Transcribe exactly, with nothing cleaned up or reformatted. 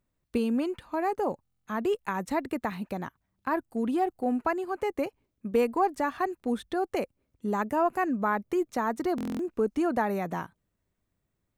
Payment ᱦᱚᱨᱟ ᱫᱚ ᱟᱹᱰᱤ ᱟᱡᱷᱟᱴ ᱜᱮ ᱛᱟᱦᱮᱸ ᱠᱟᱱᱟ, ᱟᱨ ᱠᱩᱨᱤᱭᱟᱨ ᱠᱳᱢᱯᱟᱱᱤ ᱦᱚᱛᱮᱛᱮ ᱵᱮᱜᱚᱨ ᱡᱟᱦᱟᱱ ᱯᱩᱥᱴᱟᱹᱣ ᱛᱮ ᱞᱟᱜᱟᱣ ᱟᱠᱟᱱ ᱵᱟᱹᱲᱛᱤ ᱪᱟᱨᱡᱽ ᱨᱮ ᱵᱟᱹᱧ ᱯᱟᱹᱛᱭᱟᱹᱣ ᱫᱟᱲᱮᱭᱟᱫᱟ ᱾